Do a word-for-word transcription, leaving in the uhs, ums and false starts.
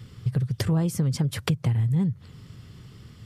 그리고 들어와 있으면 참 좋겠다라는